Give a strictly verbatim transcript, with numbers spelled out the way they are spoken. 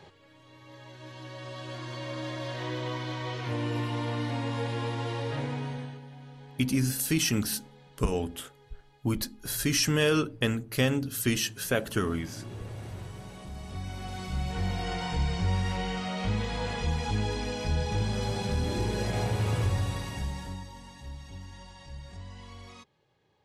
It is fishing port, with fishmeal and canned fish factories.